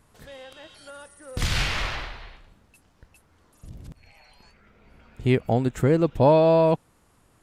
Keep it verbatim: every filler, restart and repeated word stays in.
Man, that's not good. Here on the trailer park.